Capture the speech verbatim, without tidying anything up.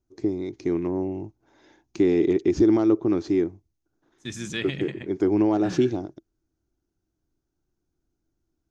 que, que uno, que e- es el malo conocido. Sí, sí, sí. Entonces, entonces uno va a la fija.